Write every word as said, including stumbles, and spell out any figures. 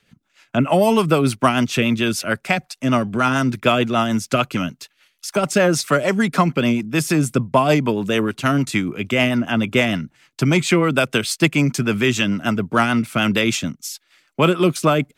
And all of those brand changes are kept in our brand guidelines document. Scott says for every company, this is the Bible they return to again and again to make sure that they're sticking to the vision and the brand foundations. What it looks like